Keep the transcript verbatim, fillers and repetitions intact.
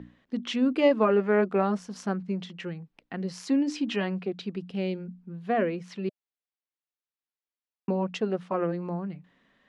The Jew gave Oliver a glass of something to drink, and as soon as he drank it, he became very sleepy. More till the following morning.